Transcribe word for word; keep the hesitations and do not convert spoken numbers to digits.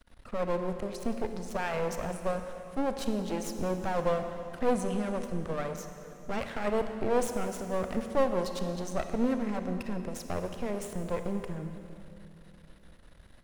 credited with their secret desires as the fool changes made by the crazy Hamilton boys, light-hearted, irresponsible, and frivolous changes that could never have been compassed by the Carey Center income.